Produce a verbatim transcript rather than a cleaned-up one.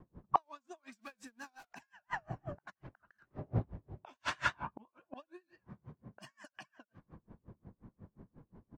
I was not expecting that. what, what is it?